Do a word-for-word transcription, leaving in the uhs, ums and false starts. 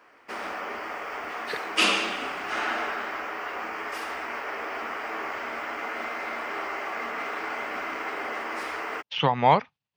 Su amor